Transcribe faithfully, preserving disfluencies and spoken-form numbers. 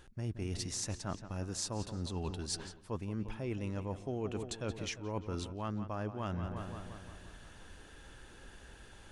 Maybe it is set up by the Sultan's orders for the impaling of a horde of Turkish robbers one by one.